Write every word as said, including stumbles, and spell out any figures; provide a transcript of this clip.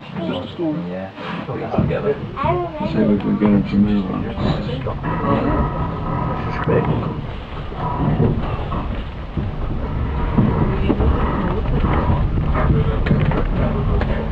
Yeah. Put that together. See if we can get him to move on. This is great.